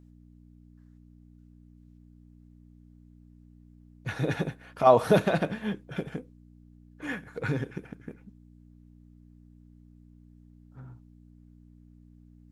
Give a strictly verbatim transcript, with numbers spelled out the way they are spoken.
Không.